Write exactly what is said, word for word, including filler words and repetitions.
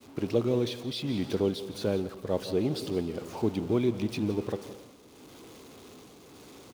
Предлагалось усилить роль специальных прав заимствования в ходе более длительного процесса.